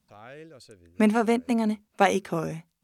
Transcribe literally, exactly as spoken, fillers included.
Men forventningerne var ikke høje.